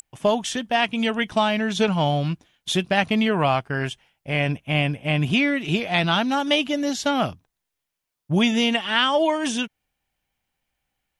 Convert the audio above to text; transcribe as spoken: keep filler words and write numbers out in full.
folks, sit back in your recliners at home, sit back in your rockers, and and and here here and I'm not making this up. Within hours of